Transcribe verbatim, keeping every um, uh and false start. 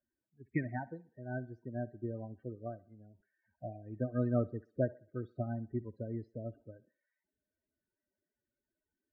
it's going to happen, and I'm just going to have to be along for the ride, you know. Uh, you don't really know what to expect the first time people tell you stuff, but